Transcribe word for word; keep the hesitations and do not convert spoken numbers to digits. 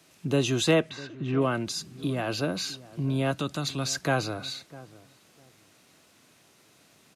De Joseps, Joans i ases n'hi ha a totes les cases.